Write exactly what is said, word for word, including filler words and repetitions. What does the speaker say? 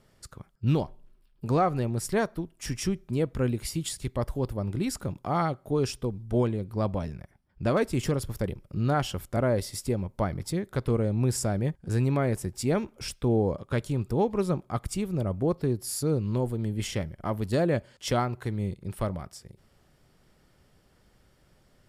Но главная мысля тут чуть-чуть не про лексический подход в английском, а кое-что более глобальное. Давайте еще раз повторим. Наша вторая система памяти, которая мы сами, занимается тем, что каким-то образом активно работает с новыми вещами, а в идеале чанками информации.